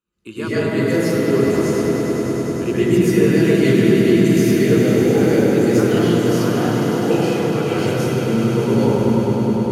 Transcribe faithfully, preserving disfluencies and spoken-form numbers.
Я приветствую вас. Примите энергию и свет Бога из нашего с вами общего божественного.